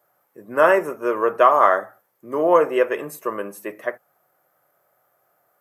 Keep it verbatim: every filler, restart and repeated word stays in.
Neither the radar nor the other instruments detected